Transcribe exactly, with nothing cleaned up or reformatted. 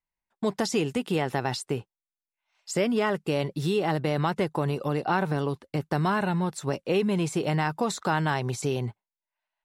mutta silti kieltävästi. Sen jälkeen J L B Mateconi oli arvellut, että Maara Motswe ei menisi enää koskaan naimisiin.